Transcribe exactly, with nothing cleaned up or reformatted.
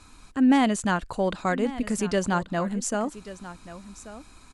A man is not cold-hearted because he does not know himself.